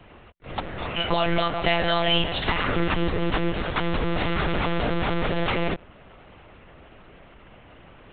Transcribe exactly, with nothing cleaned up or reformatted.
Buono terrorista.